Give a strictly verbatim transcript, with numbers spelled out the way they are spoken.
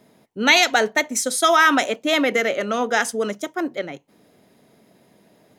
Nayaɓal tati so sowama e temedere e nogas wona capanɗe nayyi.